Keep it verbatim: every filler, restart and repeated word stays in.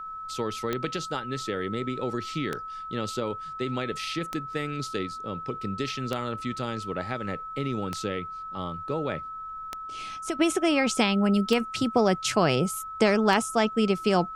source for you, but just not in this area, maybe over here, you know. So they might have shifted things, they um, put conditions on it a few times, but I haven't had anyone say, um, go away. So basically you're saying when you give people a choice, they're less likely to feel